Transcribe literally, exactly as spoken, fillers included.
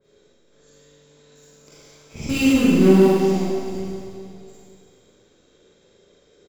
фильм елки